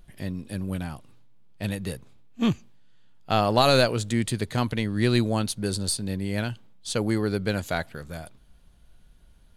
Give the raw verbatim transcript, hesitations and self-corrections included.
and, and went out. And it did. Hmm. Uh, a lot of that was due to the company really wants business in Indiana. So we were the benefactor of that.